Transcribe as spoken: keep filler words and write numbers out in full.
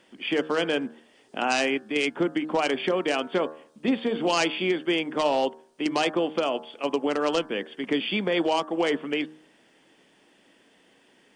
Schifrin, and uh, it could be quite a showdown. So this is why she is being called the Michael Phelps of the Winter Olympics, because she may walk away from these